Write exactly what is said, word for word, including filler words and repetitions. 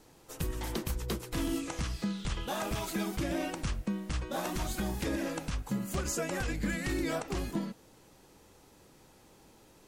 Vamos Neuquén, vamos Neuquén, con fuerza y alegría.